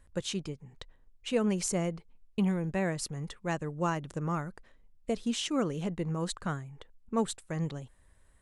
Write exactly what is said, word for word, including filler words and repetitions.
but she didn't. She only said, in her embarrassment rather wide of the mark, that he surely had been most kind, most friendly.